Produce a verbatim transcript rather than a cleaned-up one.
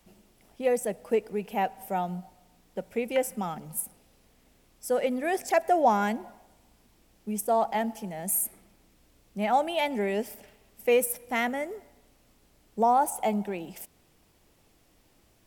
Here's a quick recap from the previous months. So in Ruth chapter one, we saw emptiness. Naomi and Ruth faced famine, loss, and grief.